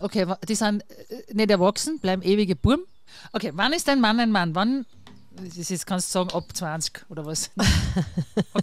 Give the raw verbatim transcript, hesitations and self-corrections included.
Okay, die sind nicht erwachsen, bleiben ewige Burm. Okay, wann ist ein Mann ein Mann? Wann, das ist, kannst du sagen, ab zwanzig oder was? Okay.